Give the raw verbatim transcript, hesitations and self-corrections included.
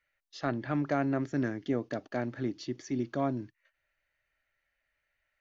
ฉันทำการนำเสนอเกี่ยวกับการผลิตชิปซิลิคอน